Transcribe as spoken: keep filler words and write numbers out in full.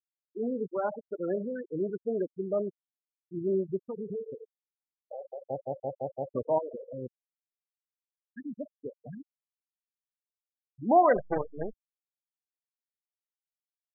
any of the graphics that are in here, any of the things that's been done using this presentation, also all of it. Pretty good shit, right? More importantly,